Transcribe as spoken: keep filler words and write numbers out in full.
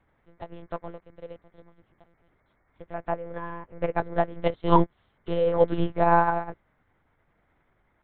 ayuntamiento con lo que en breve podremos visitar. Se trata de una envergadura de inversión que obliga